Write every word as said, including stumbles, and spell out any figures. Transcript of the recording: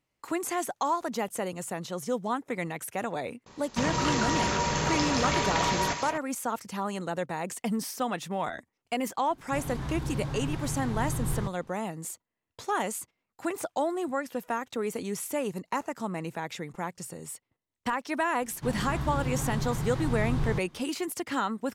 Quince has all the jet-setting essentials you'll want for your next getaway, like European linen, premium luggage options, buttery soft Italian leather bags, and so much more. And is all priced at fifty to eighty percent less than similar brands. Plus, Quince only works with factories that use safe and ethical manufacturing practices. Pack your bags with high-quality essentials you'll be wearing for vacations to come with